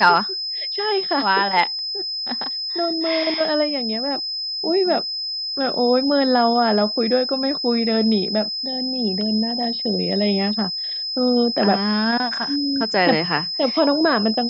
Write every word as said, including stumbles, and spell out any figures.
เหรอใช่ค่ะว่าแหละ โดนเมินโดนอะไรอย่างเงี้ยแบบอุ้ยแบบแบบโอ้ยเมินเราอ่ะเราคุยด้วยก็ไม่คุยเดินหนีแบบเดินหนีเดินหน้าตาเฉยอะไรอย่างเงี้ยค่ะเออแต่อ่าแบบค่ะอืมเข้าใจแต่เลยค่ะ แต่พอน้องหมามันจะ